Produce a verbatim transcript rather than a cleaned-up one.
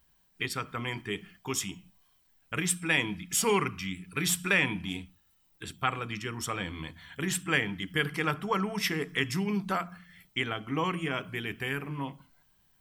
Esattamente così. Risplendi, sorgi, risplendi, parla di Gerusalemme, risplendi perché la tua luce è giunta e la gloria dell'Eterno